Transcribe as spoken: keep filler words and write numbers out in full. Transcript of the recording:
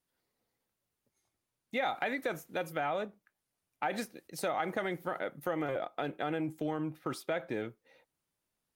Yeah, I think that's that's valid. I just so I'm coming from from a, an uninformed perspective.